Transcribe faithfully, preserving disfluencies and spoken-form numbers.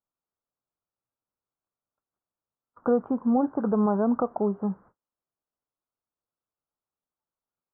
Включить мультик домовенка Кузю.